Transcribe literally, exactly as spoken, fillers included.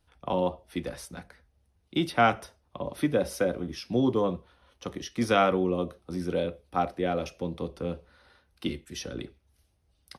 a Fidesznek. Így hát a Fidesz szervilis módon csak és kizárólag az Izrael párti álláspontot képviseli.